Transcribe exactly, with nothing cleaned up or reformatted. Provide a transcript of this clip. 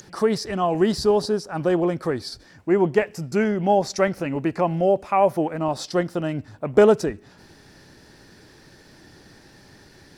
Increase in our resources and they will increase. We will get to do more strengthening. We'll become more powerful in our strengthening ability.